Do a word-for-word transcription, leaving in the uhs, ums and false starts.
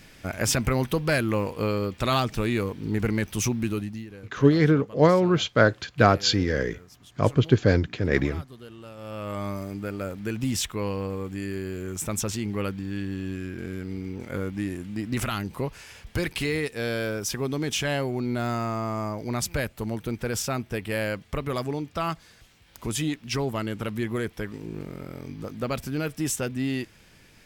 È sempre molto bello. Uh, tra l'altro io mi permetto subito di dire created oil respect dot c a. Help us defend Canadian. Del, del, del disco di Stanza Singola di, di, di, di Franco, perché eh, secondo me c'è un, uh, un aspetto molto interessante che è proprio la volontà così giovane, tra virgolette, da, da parte di un artista di